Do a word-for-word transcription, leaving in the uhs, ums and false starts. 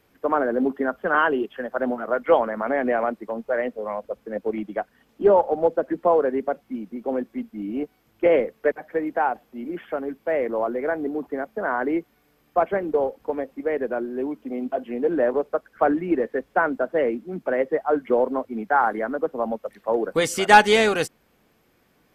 male delle multinazionali ce ne faremo una ragione, ma noi andiamo avanti con coerenza con la nostra azione politica. Io ho molta più paura dei partiti come il P D che per accreditarsi lisciano il pelo alle grandi multinazionali facendo, come si vede dalle ultime indagini dell'Eurostat, fallire settantasei imprese al giorno in Italia. A me questo fa molta più paura. Questi dati Eurostat